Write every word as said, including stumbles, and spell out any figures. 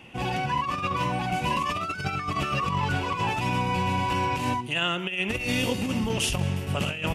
Et un menhir au bout de mon champ, faudrait